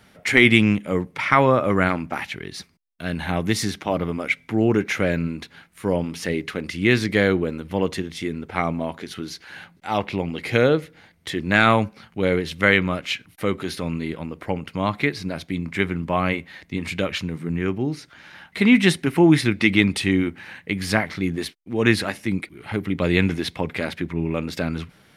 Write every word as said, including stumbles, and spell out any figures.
trading power around batteries, and how this is part of a much broader trend from, say, twenty years ago when the volatility in the power markets was out along the curve, to now where it's very much focused on the on the prompt markets, and that's been driven by the introduction of renewables. Can you just, before we sort of dig into exactly this, what is, I think, hopefully by the end of this podcast, people will understand is